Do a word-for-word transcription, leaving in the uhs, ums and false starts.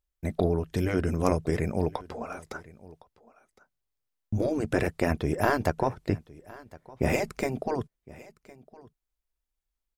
Ne kuulutti löydyn valopiirin ulkopuolelta. Muumiperä kääntyi ääntä kohti ja hetken kuluttua